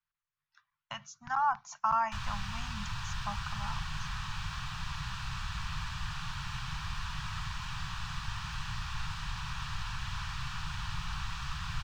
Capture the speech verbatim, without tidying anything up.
It's not I the wind spoke about.